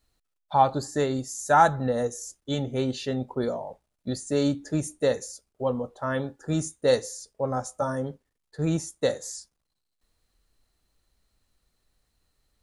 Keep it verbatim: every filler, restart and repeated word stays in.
how to say sadness in Haitian Creole. You say tristesse one more time, tristesse, one last time, tristesse.